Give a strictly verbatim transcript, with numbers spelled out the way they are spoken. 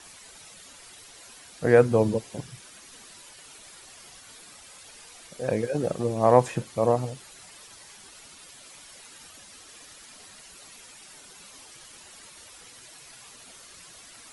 بجد والله. يا جدع ما اعرفش بصراحة.